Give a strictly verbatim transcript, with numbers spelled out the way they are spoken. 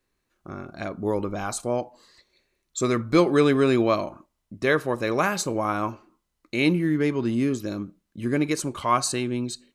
uh, at World of Asphalt. So they're built really, really well. Therefore, if they last a while and you're able to use them, you're going to get some cost savings.